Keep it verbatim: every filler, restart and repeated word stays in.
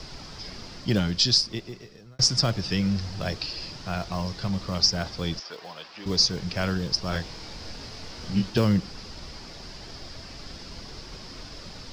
you know, just it, it, that's the type of thing. Like uh, I'll come across athletes that want to do a certain category. It's like you don't